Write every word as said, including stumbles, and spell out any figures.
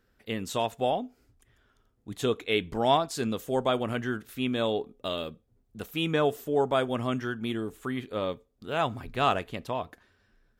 In softball, we took a bronze in the four by one hundred female, uh, the female four by one hundred meter free, uh, oh my God, I can't talk.